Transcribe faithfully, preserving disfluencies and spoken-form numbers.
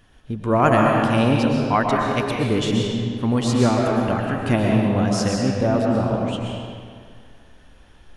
He brought out Kane's Arctic Expedition, from which the author, Doctor Kane, won seventy thousand dollars.